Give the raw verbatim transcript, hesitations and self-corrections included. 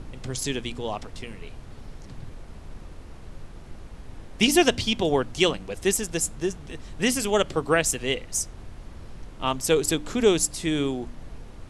in pursuit of equal opportunity. These are the people we're dealing with. This is this this this is what a progressive is. Um, so so kudos to